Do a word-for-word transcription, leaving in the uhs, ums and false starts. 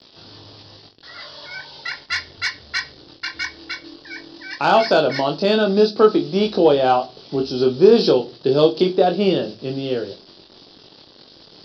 I also had a Montana Miss Perfect decoy out, which was a visual to help keep that hen in the area.